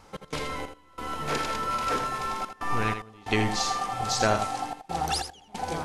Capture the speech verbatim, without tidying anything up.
Running with these dudes and stuff.